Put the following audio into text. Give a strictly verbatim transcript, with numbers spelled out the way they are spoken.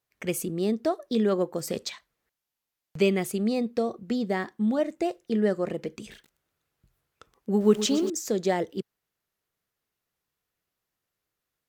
crecimiento y luego cosecha. De nacimiento, vida, muerte y luego repetir. Guguchim, Soyal y